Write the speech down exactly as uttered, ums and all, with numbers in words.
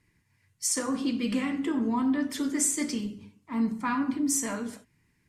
So he began to wander through the city and found himself